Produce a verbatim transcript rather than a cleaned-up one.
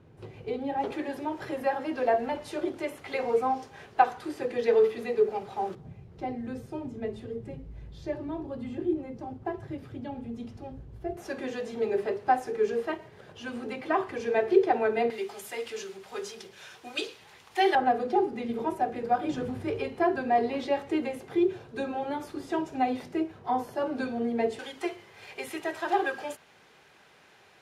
et miraculeusement préservé de la maturité sclérosante par tout ce que j'ai refusé de comprendre. Quelle leçon d'immaturité! Chers membres du jury, n'étant pas très friands du dicton « Faites ce que je dis, mais ne faites pas ce que je fais », je vous déclare que je m'applique à moi-même les conseils que je vous prodigue. Oui, tel un avocat vous délivrant sa plaidoirie, je vous fais état de ma légèreté d'esprit, de mon insouciante naïveté, en somme de mon immaturité. Et c'est à travers le conseil